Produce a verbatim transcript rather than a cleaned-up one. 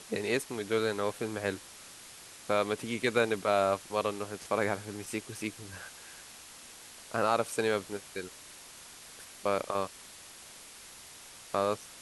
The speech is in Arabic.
يعني اسمه يدل ان هو فيلم حلو. فما تيجي كده نبقى في مرة نروح نتفرج على فيلم سيكو سيكو ده. انا اعرف سينما بتنزله. ف- اه خلاص.